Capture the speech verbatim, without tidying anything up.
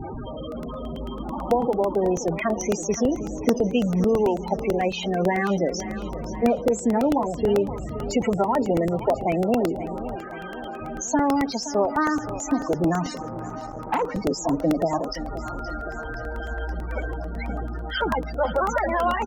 Wagga Wagga is a country city with a big rural population around it. There's no one here to provide women with what they need. So I just thought, ah, it's not good enough. I could do something about it. Hi, how are you?